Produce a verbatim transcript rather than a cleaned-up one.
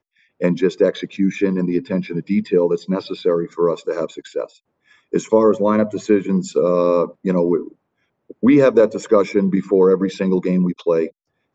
and just execution and the attention to detail that's necessary for us to have success. As far as lineup decisions, uh, you know, we, we have that discussion before every single game we play.